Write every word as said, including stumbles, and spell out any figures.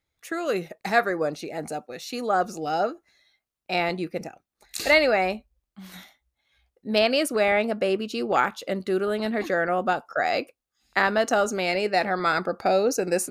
truly everyone she ends up with. She loves love, and you can tell. But anyway, Manny is wearing a Baby G watch and doodling in her journal about Craig. Emma tells Manny that her mom proposed, and this